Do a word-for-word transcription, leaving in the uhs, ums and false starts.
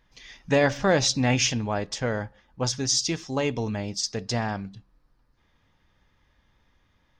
Their first nationwide tour was with stiff label mates The Damned.